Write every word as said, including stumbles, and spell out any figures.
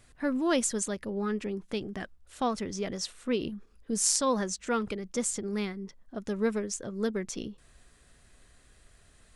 Her voice was like a wandering thing that falters yet is free, whose soul has drunk in a distant land of the rivers of liberty.